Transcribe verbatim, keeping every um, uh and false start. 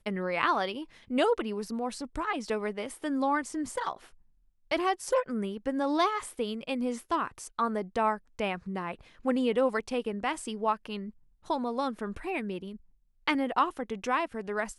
In reality, nobody was more surprised over this than Lawrence himself. It had certainly been the last thing in his thoughts on the dark, damp night when he had overtaken Bessie walking home alone from prayer meeting, and had offered to drive her the rest